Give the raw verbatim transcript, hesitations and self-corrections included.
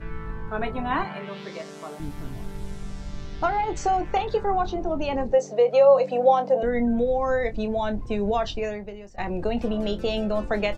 Comment nyo nga, and don't forget to follow me for more. Alright, so thank you for watching until the end of this video. If you want to learn more, if you want to watch the other videos I'm going to be making, don't forget